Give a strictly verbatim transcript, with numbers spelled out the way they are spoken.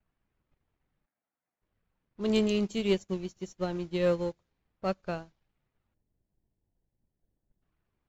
Мне не интересно вести с вами диалог. Пока.